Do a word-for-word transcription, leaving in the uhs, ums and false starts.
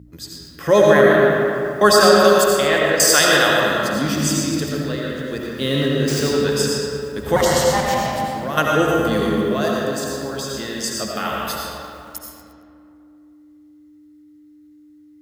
Programming, course outcomes, and assignment outcomes. And you should see these different layers within the syllabus. The course description is a broad overview of what this course is about.